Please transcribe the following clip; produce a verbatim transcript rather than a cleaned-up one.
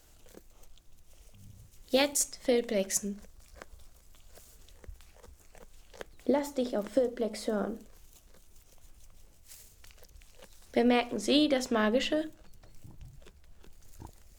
Jetzt Fehlplexen. Lass dich auf Fehlplex hören. Bemerken Sie das Magische?